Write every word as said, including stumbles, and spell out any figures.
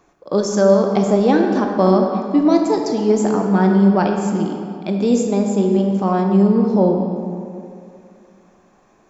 Also, as a young couple, we wanted to use our money wisely, and this meant saving for a new home.